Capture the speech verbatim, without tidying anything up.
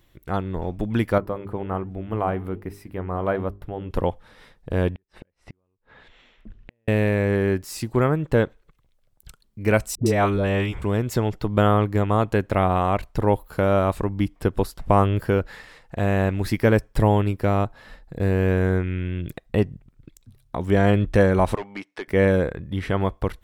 hanno pubblicato anche un album live che si chiama Live at Montreux eh, eh, sicuramente grazie alle influenze molto ben amalgamate tra art rock, afrobeat, post-punk, eh, musica elettronica ehm, e ovviamente l'afrobeat che diciamo è portato